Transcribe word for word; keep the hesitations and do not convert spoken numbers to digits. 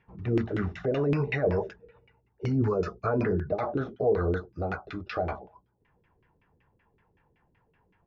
Due to failing health, he was under doctor's orders not to travel.